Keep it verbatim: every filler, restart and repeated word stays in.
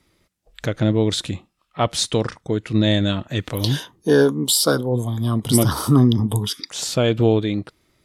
Как е на български? App Store, който не е на Apple. Е, сайдлоудване, нямам представа на български. Сайдлоудинг.